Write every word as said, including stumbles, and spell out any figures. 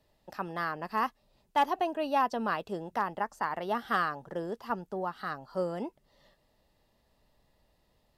คำนามนะคะแต่ถ้าเป็นกริยาจะหมายถึงการรักษาระยะห่างหรือทำตัวห่างเหิน